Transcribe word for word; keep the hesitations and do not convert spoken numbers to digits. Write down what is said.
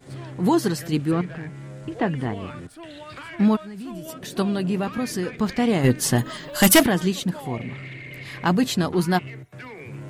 возраст ребенка и так далее. Можно видеть, что многие вопросы повторяются, хотя в различных формах. Обычно, узнав